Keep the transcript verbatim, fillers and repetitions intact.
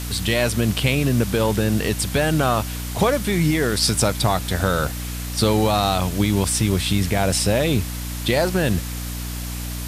It's Jasmine Kane in the building. It's been uh, quite a few years since I've talked to her, so uh, we will see what she's got to say. Jasmine.